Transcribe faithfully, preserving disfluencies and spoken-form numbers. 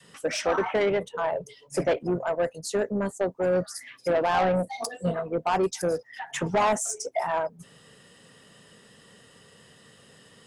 for a shorter period of time, so that you are working certain muscle groups, you're allowing, you know, your body to, to rest. Um,